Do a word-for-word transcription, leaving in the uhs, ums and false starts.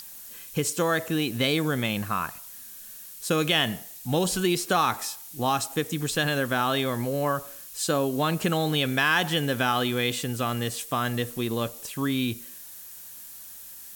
Historically, they remain high. So again, most of these stocks lost fifty percent of their value or more. So one can only imagine the valuations on this fund if we look three